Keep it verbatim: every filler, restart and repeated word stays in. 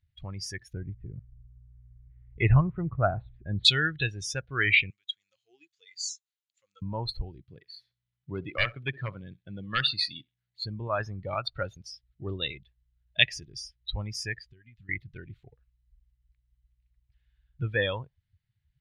twenty-six thirty-two. It hung from clasps and served as a separation between the holy place from the most holy place, where the Ark of the Covenant and the mercy seat, symbolizing God's presence, were laid. Exodus twenty-six thirty-three to thirty-four. The veil